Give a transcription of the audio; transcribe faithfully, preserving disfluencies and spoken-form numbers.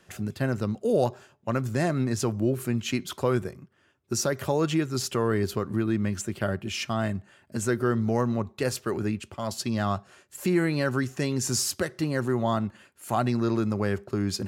from the ten of them, or one of them is a wolf in sheep's clothing. The psychology of the story is what really makes the characters shine as they grow more and more desperate with each passing hour, fearing everything, suspecting everyone, finding little in the way of clues, and